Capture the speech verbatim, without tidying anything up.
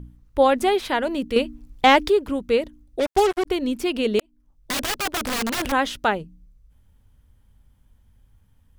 পর্যায় সারণিতে একই গ্রুপের ওপর হতে নিচে গেলে ঊর্ধ্বপদ বর্ণ হ্রাস পায়।